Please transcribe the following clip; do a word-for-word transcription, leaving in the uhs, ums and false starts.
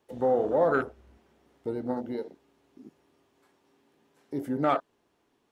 a bowl of water, but it won't get, if you're not